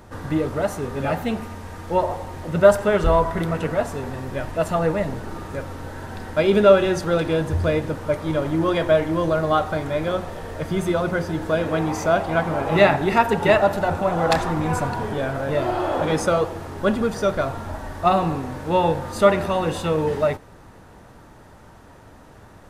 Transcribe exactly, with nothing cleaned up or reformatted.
be aggressive. And yeah. I think, well, the best players are all pretty much aggressive, and yeah. that's how they win. Yep. Like, even though it is really good to play, the, like, you know, you will get better, you will learn a lot playing Mango. If he's the only person you play when you suck, you're not going to win anything. Yeah, you have to get up to that point where it actually means something. Yeah, right. Yeah. Okay, so when did you move to SoCal? Um, well, starting college, so like